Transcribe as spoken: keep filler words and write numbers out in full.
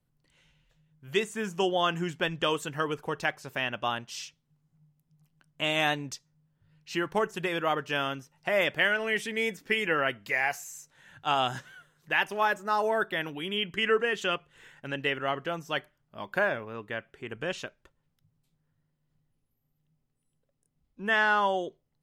This is the one who's been dosing her with Cortexiphan a bunch. And she reports to David Robert Jones, hey, apparently she needs Peter, I guess. Uh, that's why it's not working. We need Peter Bishop. And then David Robert Jones is like, okay, we'll get Peter Bishop. Now,